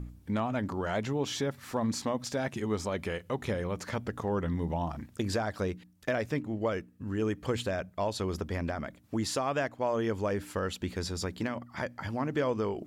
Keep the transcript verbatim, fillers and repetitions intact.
not a gradual shift from Smokestack. It was like a, okay, let's cut the cord and move on. Exactly. And I think what really pushed that also was the pandemic. We saw that quality of life first because it was like, you know, I, I want to be able to